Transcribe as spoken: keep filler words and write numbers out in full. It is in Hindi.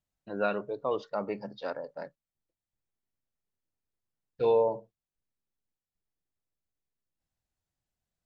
हजार रुपये का उसका भी खर्चा रहता है। तो